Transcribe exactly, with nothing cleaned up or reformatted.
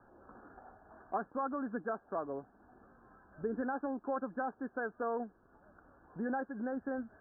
Our struggle is a just struggle. The International Court of Justice says so. The United Nations